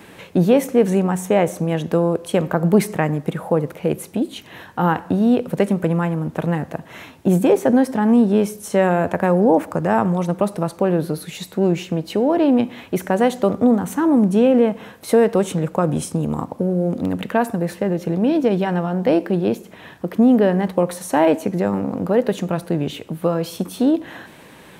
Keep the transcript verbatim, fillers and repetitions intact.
Есть ли взаимосвязь между тем, как быстро они переходят к hate speech, и вот этим пониманием интернета? И здесь, с одной стороны, есть такая уловка, да, можно просто воспользоваться существующими теориями и сказать, что ну, на самом деле все это очень легко объяснимо. У прекрасного исследователя медиа Яна Ван Дейка есть книга Network Society, где он говорит очень простую вещь. В сети